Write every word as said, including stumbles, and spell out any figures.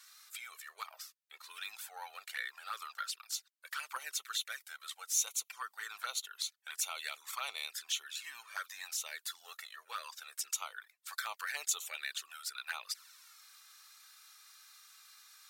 view of your wealth, including four oh one k and other investments. A comprehensive perspective is what sets apart great investors, and it's how Yahoo Finance ensures you have the insight to look at your wealth in its entirety. For comprehensive financial news and analysis,